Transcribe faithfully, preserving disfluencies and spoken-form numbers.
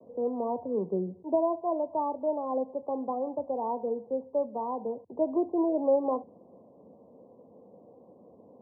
ਤੇ ਮੌਤ ਹੋ ਗਈ। ਦਰਅਸਲ ਕਾਰ ਦੇ ਨਾਲ ਇੱਕ ਕੰਬਾਈਨ ਟਕਰਾ ਗਈ, ਜਿਸ ਤੋਂ ਬਾਅਦ ਗੱਗੂ ਝਨੀਰ ਨੇ ਮੌਕੇ